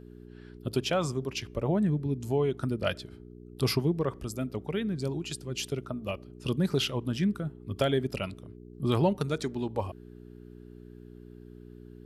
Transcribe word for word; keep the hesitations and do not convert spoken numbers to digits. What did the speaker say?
На той час з виборчих перегонів вибули двоє кандидатів. Тож у виборах президента України взяли участь двадцять чотири кандидати. Серед них лише одна жінка – Наталія Вітренко. Загалом кандидатів було багато.